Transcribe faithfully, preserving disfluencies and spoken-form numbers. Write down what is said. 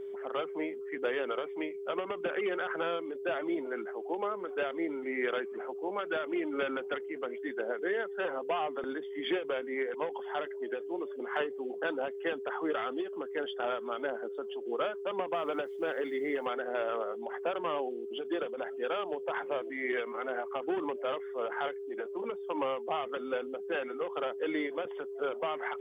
الرسمي في بيان رسمي. أما مبدئيا احنا داعمين للحكومة، داعمين لرئيس الحكومة، داعمين للتركيبة الجديدة هذه، فيها بعض الاستجابة لموقف حركة نداء تونس من حيث أنها كان تحوير عميق ما كانش معناها ست شهورات. ثم بعض الأسماء اللي هي معناها محترمة وجديرة بالاحترام وتحظى بمعناها قبول من طرف حركة نداء تونس. ثم بعض المسائل الأخرى اللي مست بعض